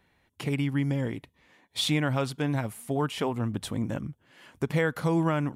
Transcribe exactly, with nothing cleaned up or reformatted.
Katie remarried. She and her husband have four children between them. The pair co-run